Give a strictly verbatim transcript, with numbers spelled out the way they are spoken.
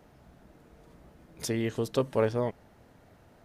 Sí, justo por eso